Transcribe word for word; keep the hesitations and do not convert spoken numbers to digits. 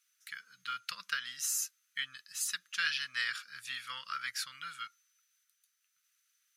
de Tantalis, une septuagénaire vivant avec son neveu.